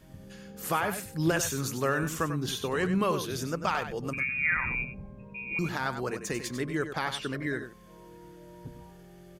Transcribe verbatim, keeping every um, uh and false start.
Five lessons learned from the story of Moses in the Bible. You have what it takes. Maybe you're a pastor, maybe you're